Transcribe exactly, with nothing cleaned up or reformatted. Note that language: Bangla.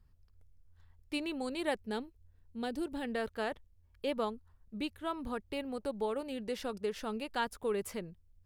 তিনি মণি রত্নম, মধুর ভান্ডারকর এবং বিক্রম ভট্টের মতো বড় নির্দেশকদের সঙ্গে কাজ করেছেন।